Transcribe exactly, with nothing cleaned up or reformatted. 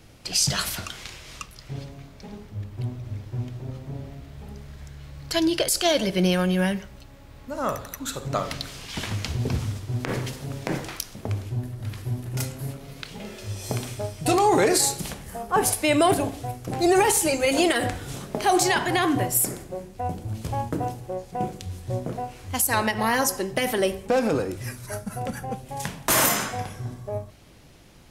Stuff. Don't you get scared living here on your own? No, of course I don't. Dolores? I used to be a model in the wrestling ring, you know, holding up the numbers. That's how I met my husband, Beverly. Beverly?